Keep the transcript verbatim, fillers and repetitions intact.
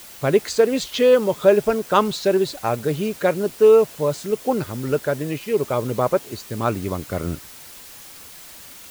فلک سروس چھِ مُخٲلِفن کم سروس آگٲہی کرنہٕ تہٕ فٲصلہٕ کُن حملہٕ کرنہٕ نِش رُکاونہٕ باپتھ استعمال یِوان کرنہٕ۔